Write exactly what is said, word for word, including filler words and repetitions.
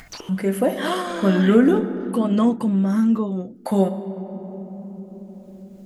¿Con qué fue? ¿Con Lulo? Con no, con Mango. Con...